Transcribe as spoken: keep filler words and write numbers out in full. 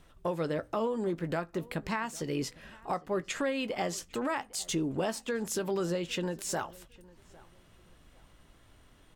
over their own reproductive capacities are portrayed as threats to Western civilization itself.